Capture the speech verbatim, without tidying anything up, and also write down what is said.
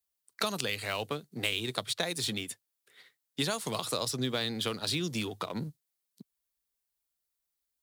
Kan het leger helpen? Nee, de capaciteit is er niet. Je zou verwachten, als dat nu bij een, zo'n asieldeal kan,